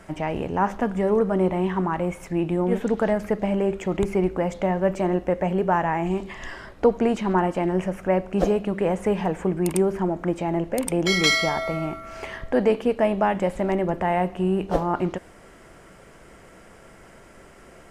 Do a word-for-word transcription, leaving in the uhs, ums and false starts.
चाहिए। लास्ट तक जरूर बने रहें हमारे इस वीडियो में। शुरू करें उससे पहले एक छोटी सी रिक्वेस्ट है, अगर चैनल पे पहली बार आए हैं तो प्लीज़ हमारा चैनल सब्सक्राइब कीजिए, क्योंकि ऐसे हेल्पफुल वीडियोस हम अपने चैनल पे डेली लेके आते हैं। तो देखिए, कई बार जैसे मैंने बताया कि इंटर